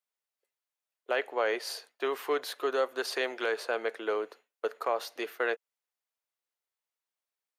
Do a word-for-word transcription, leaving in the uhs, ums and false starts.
Likewise, two foods could have the same glycemic load but cause different